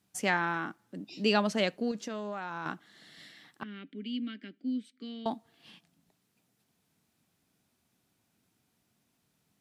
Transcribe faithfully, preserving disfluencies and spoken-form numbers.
hacia, digamos, Ayacucho, a, a Purímac, a Cusco.